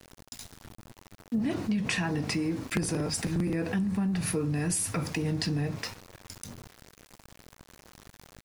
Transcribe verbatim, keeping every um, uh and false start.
Net neutrality preserves the weird and wonderfulness of the Internet.